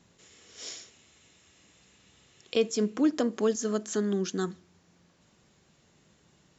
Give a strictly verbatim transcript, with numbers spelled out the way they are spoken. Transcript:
этим пультом пользоваться нужно